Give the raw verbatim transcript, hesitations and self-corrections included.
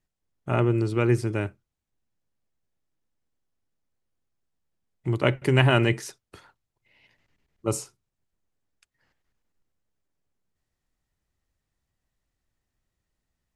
انا بالنسبه لي زيدان. متاكد ان احنا هنكسب. بس.